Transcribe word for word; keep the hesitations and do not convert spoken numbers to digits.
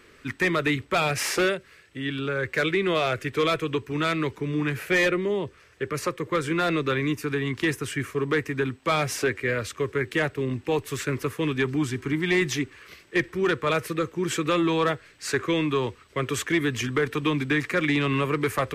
Il tema dei pass, il Carlino ha titolato dopo un anno Comune fermo, è passato quasi un anno dall'inizio dell'inchiesta sui furbetti del pass che ha scoperchiato un pozzo senza fondo di abusi e privilegi, eppure Palazzo d'Accursio da allora, secondo quanto scrive Gilberto Dondi del Carlino, non avrebbe fatto